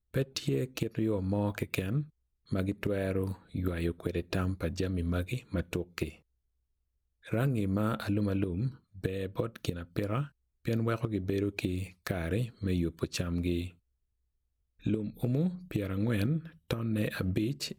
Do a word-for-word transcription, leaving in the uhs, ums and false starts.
pe tye kit yo mo keken ma gitwero ywayo kwede tam pa jami magi matukki. Rangi ma alum alum ber bot gin apita pien weko gibedo ki kari me yubo camgi. Lum umu pyera angwen, tonne abic